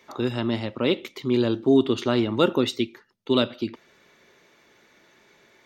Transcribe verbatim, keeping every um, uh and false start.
Kui ühe mehe projekt, millel puudus laiem võrgustik, tulebki